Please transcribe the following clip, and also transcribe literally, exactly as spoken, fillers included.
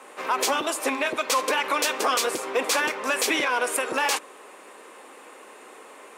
I promise to never go back on that promise. In fact, let's be honest, at last